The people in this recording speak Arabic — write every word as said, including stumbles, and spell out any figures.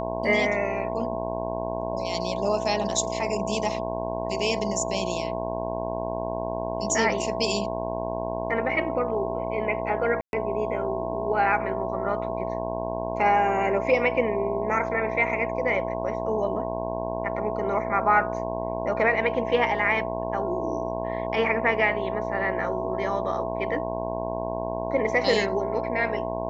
آآ كنت يعني اللي هو فعلًا أشوف حاجة جديدة، ح بداية بالنسبة لي يعني. أنتِ أيوه. بتحبي إيه؟ أنا باحب برضه إنك أجرّب حاجات جديدة وأعمل مغامرات وكده، فلو في أماكن نعرف نعمل فيها حاجات كده هيبقى كويس أوي والله، حتى ممكن نروح مع بعض، لو كمان أماكن فيها ألعاب أو أي حاجة فيها جري مثلًا أو رياضة أو كده، ممكن نسافر أيوه. ونروح نعمل